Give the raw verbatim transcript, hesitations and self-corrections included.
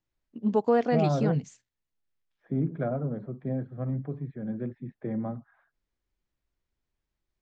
un poco de Claro, religiones. sí, claro, eso tiene, eso son imposiciones del sistema